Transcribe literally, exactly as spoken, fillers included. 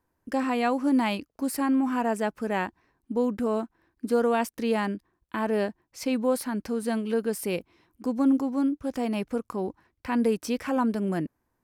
गाहायाव होनाय कुषाण महाराजाफोरा बौद्ध, ज'र'आस्ट्रियान आरो शैब सानथौजों लोगोसे गुबुन गुबुन फोथायनायफोरखौ थान्दैथि खालामदोंमोन।